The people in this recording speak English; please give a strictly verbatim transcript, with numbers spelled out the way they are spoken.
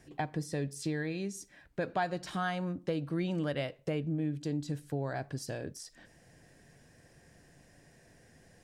episode series. But by the time they greenlit it, they'd moved into four episodes.